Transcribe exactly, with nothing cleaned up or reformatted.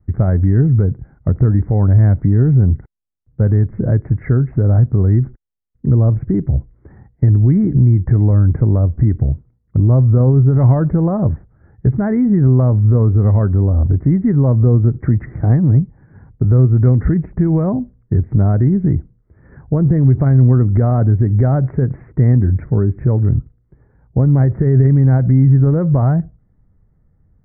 thirty-five years, but or thirty-four and a half years, and but it's it's a church that I believe loves people, and we need to learn to love people, love those that are hard to love. It's not easy to love those that are hard to love. It's easy to love those that treat you kindly, but those that don't treat you too well, it's not easy. One thing we find in the Word of God is that God sets standards for His children. One might say they may not be easy to live by.